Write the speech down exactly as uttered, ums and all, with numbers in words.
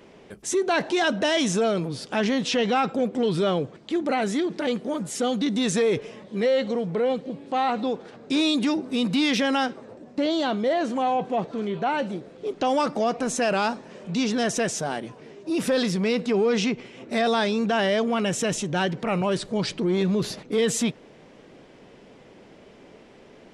Se daqui a dez anos a gente chegar à conclusão que o Brasil está em condição de dizer negro, branco, pardo, índio, indígena, tem a mesma oportunidade, então a cota será desnecessária. Infelizmente, hoje, ela ainda é uma necessidade para nós construirmos esse